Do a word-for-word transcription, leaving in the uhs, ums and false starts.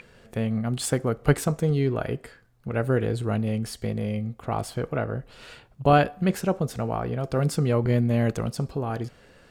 thing. I'm just like, look, pick something you like, whatever it is, running, spinning, CrossFit, whatever, but mix it up once in a while, you know, throw in some yoga in there, throw in some Pilates.